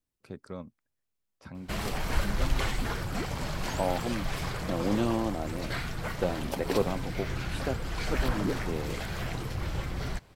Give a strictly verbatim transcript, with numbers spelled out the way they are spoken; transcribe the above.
오케이, 그럼 장기적 어, 한 그냥 오 년 안에 일단 내 거를 한번 꼭 시작해보는 게